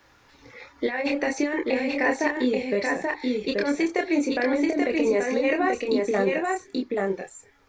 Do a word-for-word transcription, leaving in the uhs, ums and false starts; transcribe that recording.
La vegetación es escasa y dispersa, y consiste principalmente en pequeñas hierbas y plantas.